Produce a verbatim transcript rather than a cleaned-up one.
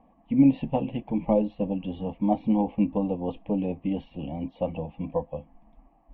The municipality comprises the villages of Massenhofen, Buldavos, Bulle, Biersel and Sonthofen proper.